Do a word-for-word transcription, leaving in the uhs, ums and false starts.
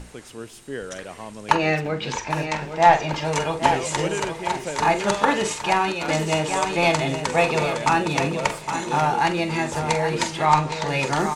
Catholics worst fear, right? A homily. And we're just going to put that into little pieces. I prefer the scallion in this than in regular onion. Uh, onion has a very strong flavor.